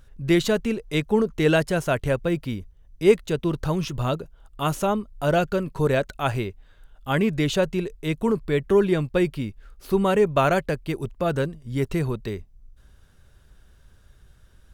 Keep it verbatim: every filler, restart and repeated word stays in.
देशातील एकूण तेलाच्या साठ्यापैकी एक चतुर्थांश भाग आसाम अराकन खोऱ्यात आहे आणि देशातील एकूण पेट्रोलियमपैकी सुमारे बारा टक्के उत्पादन येथे होते.